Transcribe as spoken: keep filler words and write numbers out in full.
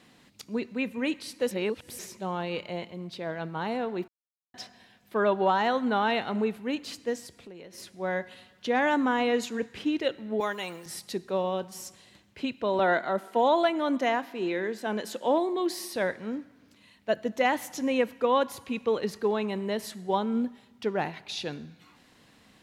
We, we've reached the place now in Jeremiah. We've been for a while now, and we've reached this place where Jeremiah's repeated warnings to God's people are, are falling on deaf ears, and it's almost certain that the destiny of God's people is going in this one direction.